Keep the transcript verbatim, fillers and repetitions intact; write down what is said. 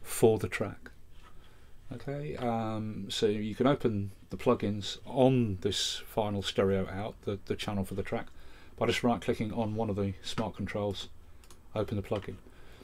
for the track. Okay, um, so you can open the plugins on this final stereo out, the, the channel for the track, by just right clicking on one of the smart controls, open the plugin.